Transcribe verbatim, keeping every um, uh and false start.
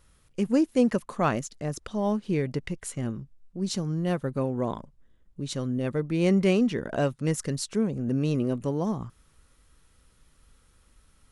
If we think of Christ as Paul here depicts him, we shall never go wrong. We shall never be in danger of misconstruing the meaning of the law.